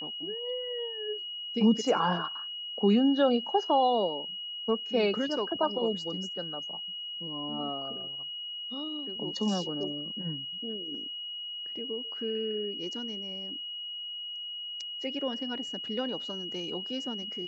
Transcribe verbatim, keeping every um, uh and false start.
그러고. 되게 뭐지? 그치. 아, 고윤정이 커서 음, 그렇게 키가 그렇죠. 그런 크다고 걸 수도 못 있어. 느꼈나 봐. 음, 그래. 와, 그리고 엄청나구나. 또, 응, 음, 그리고 그 예전에는 슬기로운 생활에서 빌런이 없었는데 여기에서는 그